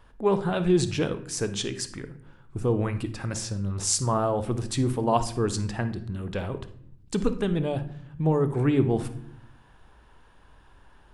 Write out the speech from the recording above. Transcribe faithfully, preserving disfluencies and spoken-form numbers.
"We'll have his joke," said Shakespeare, with a wink at Tennyson and a smile for the two philosophers intended, no doubt, to put them in a more agreeable